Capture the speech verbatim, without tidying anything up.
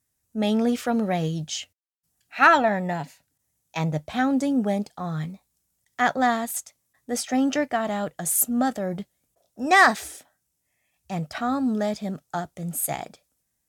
mainly from rage. "Holler enough!" And the pounding went on. At last, the stranger got out a smothered "'Nuff!" and Tom led him up and said,